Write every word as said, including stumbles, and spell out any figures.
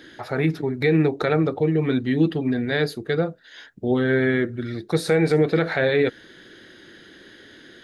العفاريت والجن والكلام ده كله من البيوت ومن الناس وكده. والقصة يعني زي ما قلت لك حقيقية.